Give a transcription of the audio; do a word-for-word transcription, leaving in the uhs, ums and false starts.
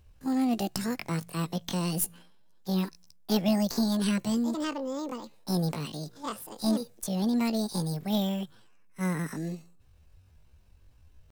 I wanted to talk about that because, you know, it really can happen. It can happen to anybody. Anybody. Yes, it can. Any, to anybody, anywhere. Um...